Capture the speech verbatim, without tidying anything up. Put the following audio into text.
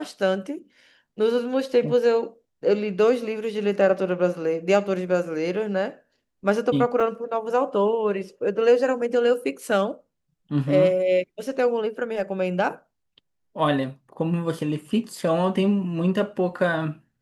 bastante. Nos últimos tempos eu, eu li dois livros de literatura brasileira, de autores brasileiros, né? Mas eu estou Sim. procurando por novos autores. Eu leio, geralmente eu leio ficção. Uhum. É, você tem algum livro para me recomendar? Olha, como você lê ficção, eu tenho muita pouca